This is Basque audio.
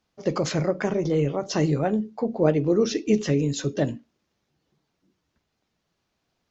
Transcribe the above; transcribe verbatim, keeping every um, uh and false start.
Nazioarteko Ferrokarrila irratsaioan kukuari buruz hitz egin zuten.